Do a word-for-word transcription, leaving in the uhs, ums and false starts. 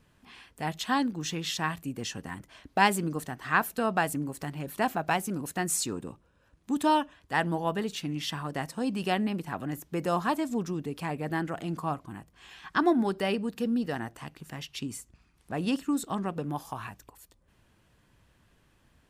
در چند گوشه شهر دیده شدند. بعضی میگفتند هفت تا، بعضی میگفتند هفده و بعضی میگفتند سی و دو. بوتار در مقابل چنین شهادت‌های دیگر نمی‌توانست بداهت وجود کرگدن را انکار کند، اما مدعی بود که می‌داند تکلیفش چیست و یک روز آن را به ما خواهد گفت.